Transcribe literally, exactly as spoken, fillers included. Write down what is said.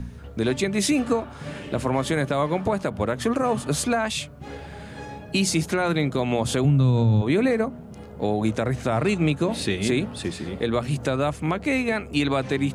Del ochenta y cinco, la formación estaba compuesta por Axl Rose, Slash, Izzy Stradlin como segundo violero o guitarrista rítmico, sí, ¿sí? Sí, sí. El bajista Duff McKagan y el baterista